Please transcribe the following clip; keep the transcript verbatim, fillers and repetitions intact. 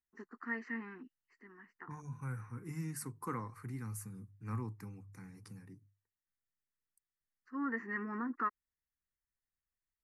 ずっと会社員してました。ああ、はいはい。ええ、そっからフリーランスになろうって思ったんや、いきなり。そうですね。もうなんか、